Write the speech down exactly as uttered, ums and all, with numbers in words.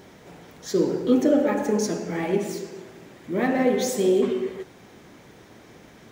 So instead of acting surprised, rather you say,